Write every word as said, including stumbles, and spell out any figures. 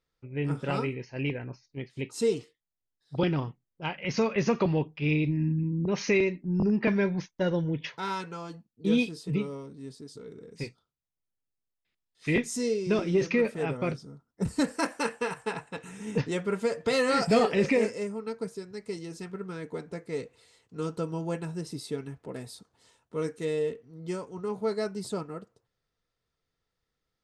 de entrada y Ajá. de salida, no sé si me explico. Sí. Bueno, ah, eso, eso como que, no sé, nunca me ha gustado mucho. Ah, no, yo sí, Y, sí di- lo, yo sí soy de eso. sí, ¿sí? No, Sí, y es yo que prefiero aparte, eso. Yo prefiero, pero no, eh, es eh, que, eh, es una cuestión de que yo siempre me doy cuenta que no tomo buenas decisiones por eso. Porque yo, uno juega Dishonored